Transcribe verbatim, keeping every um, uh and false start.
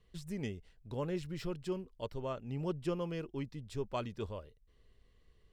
শেষ দিনে গণেশ বিসর্জন অথবা নিমজ্জনমের ঐতিহ্য পালিত হয়।